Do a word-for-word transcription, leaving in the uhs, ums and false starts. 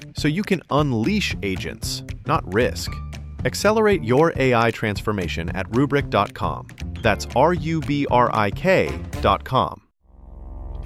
so you can unleash agents, not risk. Accelerate your A I transformation at rubrik dot com. That's R U B R I K dot com.